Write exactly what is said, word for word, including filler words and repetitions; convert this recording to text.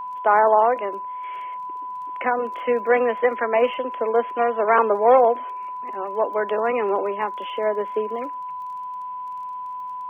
dialogue and come to bring this information to listeners around the world, uh, what we're doing and what we have to share this evening.